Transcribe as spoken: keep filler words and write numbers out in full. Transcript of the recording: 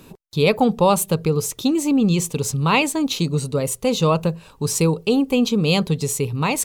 que é composta pelos quinze ministros mais antigos do S T J, o seu entendimento de ser mais